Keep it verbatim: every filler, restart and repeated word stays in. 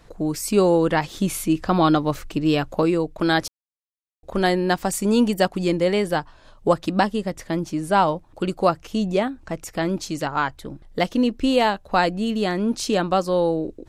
sio rahisi kama wanavyofikiria. Kwa hiyo kuna kuna nafasi nyingi za kujiendeleza wakibaki katika nchi zao kuliko wakija katika nchi za watu. Lakini pia kwa ajili ya nchi ambazo